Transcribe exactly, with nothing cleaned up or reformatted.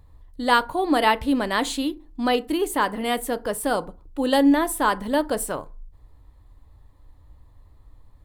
लाखो मराठी मनाशी मैत्री साधण्याच कसब पुलंना साधलं कसं